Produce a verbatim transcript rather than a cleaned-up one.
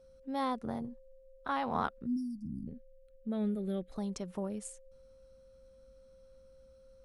Madeline, I want Madeline, moaned the little plaintive voice.